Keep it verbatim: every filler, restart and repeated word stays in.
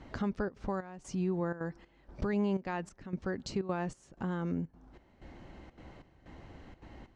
comfort for us. You were bringing God's comfort to us. Um,